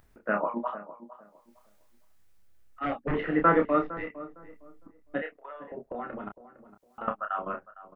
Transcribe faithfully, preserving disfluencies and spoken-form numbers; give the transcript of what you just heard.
हाँ, बुर्ज खलीफा के पास में मैंने पूरा वो पॉन्ड बना बना बना हुआ है।